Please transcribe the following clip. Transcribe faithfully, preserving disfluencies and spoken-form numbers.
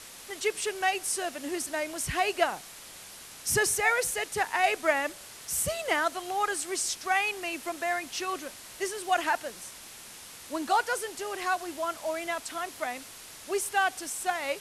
an Egyptian maidservant whose name was Hagar. So Sarah said to Abram, see now, the Lord has restrained me from bearing children. This is what happens. When God doesn't do it how we want or in our time frame, we start to say,